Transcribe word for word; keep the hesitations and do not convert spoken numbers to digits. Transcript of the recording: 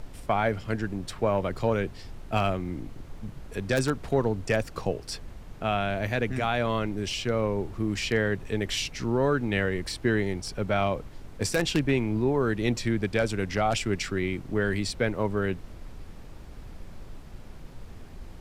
five hundred twelve. I called it um, a Desert Portal Death Cult. Uh, I had a mm. guy on the show who shared an extraordinary experience about essentially being lured into the desert of Joshua Tree, where he spent over a